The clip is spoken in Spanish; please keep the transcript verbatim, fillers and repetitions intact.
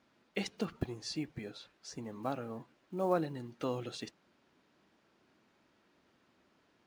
Estos principios, sin embargo, no valen en todos los sistemas.